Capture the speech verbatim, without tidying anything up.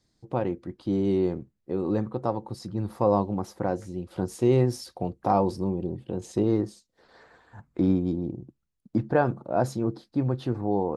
Eu parei, porque eu lembro que eu tava conseguindo falar algumas frases em francês, contar os números em francês, e, e pra, assim, o que que motivou